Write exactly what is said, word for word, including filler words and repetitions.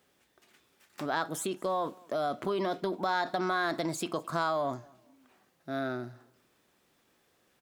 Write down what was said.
Aku siko uh, pui no tu ba tama tene siko kao. Uh.